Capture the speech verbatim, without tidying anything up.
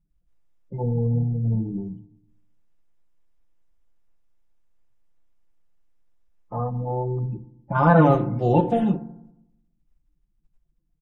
Hum, aonde? Cara, uma boa pergunta.